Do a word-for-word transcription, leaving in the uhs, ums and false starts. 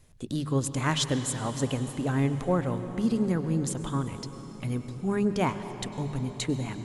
The eagles dashed themselves against the iron portal, beating their wings upon it, and imploring death to open it to them.